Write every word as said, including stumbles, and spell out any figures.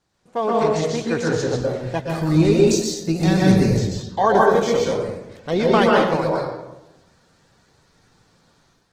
phone speaker system that creates the ambience artificially. Now you might be going,